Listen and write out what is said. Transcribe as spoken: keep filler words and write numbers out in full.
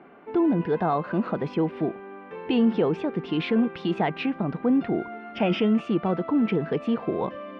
都能得到很好的修复，并有效地提升皮下脂肪的温度，产生细胞的共振和激活，